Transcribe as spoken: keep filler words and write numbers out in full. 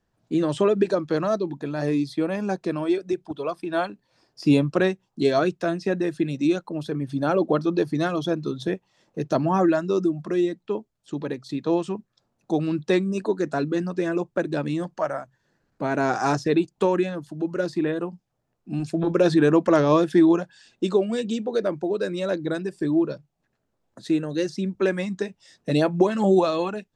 Y no solo el bicampeonato, porque en las ediciones en las que no disputó la final, siempre llegaba a instancias definitivas como semifinal o cuartos de final. O sea, entonces estamos hablando de un proyecto súper exitoso, con un técnico que tal vez no tenía los pergaminos para, para hacer historia en el fútbol brasilero, un fútbol brasilero plagado de figuras, y con un equipo que tampoco tenía las grandes figuras, sino que simplemente tenía buenos jugadores